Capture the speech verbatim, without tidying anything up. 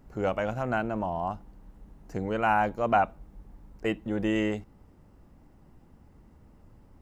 เผื่อไปก็เท่านั้นนะหมอถึงเวลาก็แบบติดอยู่ดี